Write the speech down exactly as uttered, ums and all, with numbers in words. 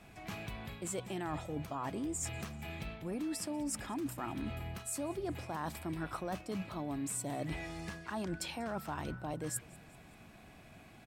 Is it in our whole bodies? Where do souls come from? Sylvia Plath, from her collected poems, said, "I am terrified by this